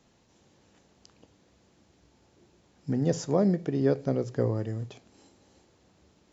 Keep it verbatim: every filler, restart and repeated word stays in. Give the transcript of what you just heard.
мне с вами приятно разговаривать